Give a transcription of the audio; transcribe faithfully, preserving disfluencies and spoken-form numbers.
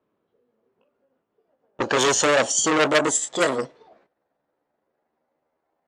Покажи шеф, сила бабы стервы.